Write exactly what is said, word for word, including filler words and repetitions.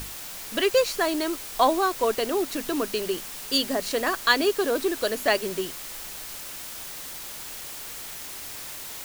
British సైన్యం ఔవా కోటను చుట్టుముట్టింది. ఈ ఘర్షణ అనేక రోజులు కొనసాగింది.